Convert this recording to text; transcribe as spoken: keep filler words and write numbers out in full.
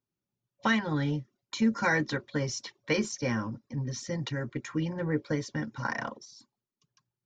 Finally, two cards are placed face down in the center between the replacement piles.